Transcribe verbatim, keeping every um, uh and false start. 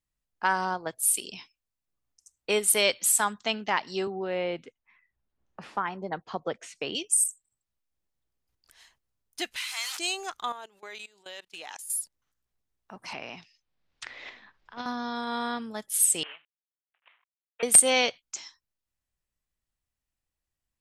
Uh, let's see. Is it something that you would find in a public space? Depending on where you lived, yes. Okay. Um, let's see. Is it